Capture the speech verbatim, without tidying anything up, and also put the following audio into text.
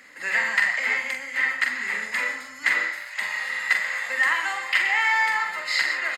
But I am you. But I don't care for sugar.